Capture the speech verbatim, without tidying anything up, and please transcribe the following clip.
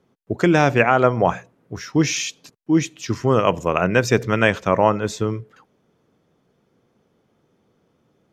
وكلها في عالم واحد. وش وش وش تشوفون الأفضل؟ عن نفسي أتمنى يختارون اسم